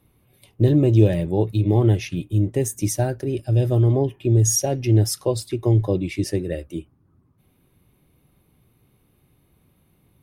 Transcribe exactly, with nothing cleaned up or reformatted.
Nel Medioevo i monaci in testi sacri avevano molti messaggi nascosti con codici segreti.